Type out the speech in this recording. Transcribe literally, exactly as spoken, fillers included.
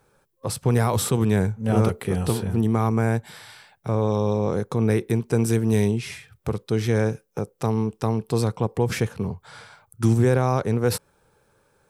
aspoň já osobně, já taky to asi. Vnímáme uh, jako nejintenzivnější, protože tam, tam to zaklaplo všechno. Důvěra, invest